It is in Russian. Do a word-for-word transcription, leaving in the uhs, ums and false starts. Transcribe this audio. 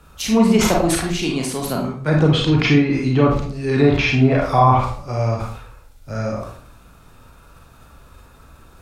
Почему здесь такое исключение создано? В этом случае идет речь не о, о, о